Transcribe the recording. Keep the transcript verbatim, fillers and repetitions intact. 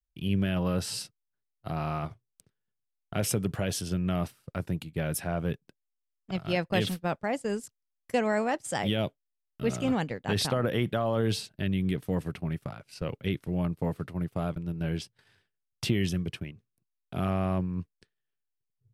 email us. Uh, I said the price is enough. I think you guys have it. If you have questions uh, if, about prices, go to our website. Yep. Whiskey and Wonder dot com. They start at eight dollars and you can get four for twenty-five. So eight for one, four for twenty-five. And then there's tiers in between. Um,